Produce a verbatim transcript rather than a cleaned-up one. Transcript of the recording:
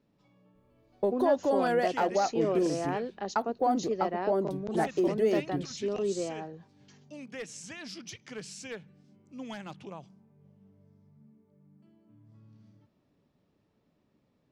Una font d'atenció real es pot considerar com una font d'atenció ideal. Um desejo de crescer não é natural.